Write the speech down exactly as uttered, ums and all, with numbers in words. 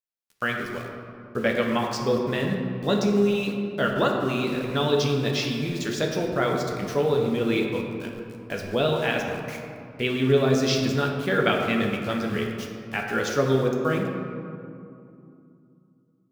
Frank as well. Rebecca mocks both men, bluntly, or bluntly acknowledging that she used her sexual prowess to control and humiliate both of them, as well as Marsh. Haley realizes she does not care about him and becomes enraged. After a struggle with Frank,